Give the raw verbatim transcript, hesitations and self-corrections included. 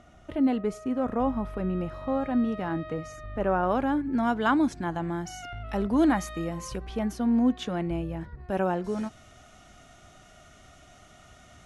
en el vestido rojo fue mi mejor amiga antes, pero ahora no hablamos nada más. Algunos días yo pienso mucho en ella, pero algunos